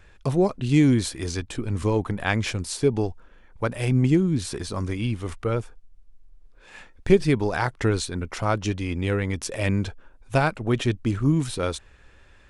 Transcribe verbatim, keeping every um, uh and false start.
Of what use is it to invoke an ancient sibyl when a muse is on the eve of birth? Pitiable actors in a tragedy nearing its end, that which it behooves us